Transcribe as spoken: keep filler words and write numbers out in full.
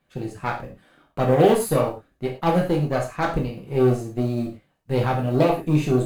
actually happen. But also the other thing that's happening is the they having a lot of issues